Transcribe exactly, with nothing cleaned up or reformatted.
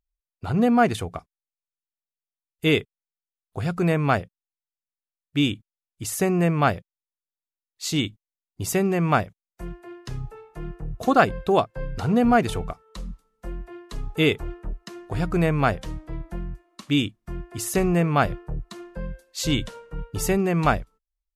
何年前でしょうか。 A、ごひゃくねんまえ、B、せんねんまえ、C、にせんねんまえ。古代とは何年前でしょうか。 A、ごひゃくねんまえ、B、せんねんまえ、C、にせんねんまえ。